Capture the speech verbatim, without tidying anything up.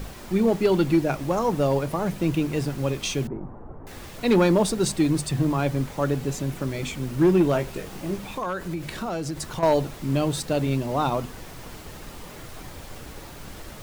We won't be able to do that well, though, if our thinking isn't what it should be. Anyway, most of the students to whom I've imparted this information really liked it, in part because it's called No Studying Allowed.